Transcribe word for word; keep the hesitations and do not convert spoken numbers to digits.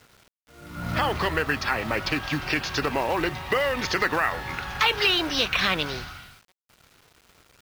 How come every time I take you kids to the mall, it burns to the ground? I blame the economy.